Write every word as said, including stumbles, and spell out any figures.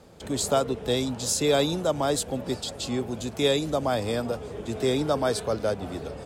que o Estado tem de ser ainda mais competitivo, de ter ainda mais renda, de ter ainda mais qualidade de vida.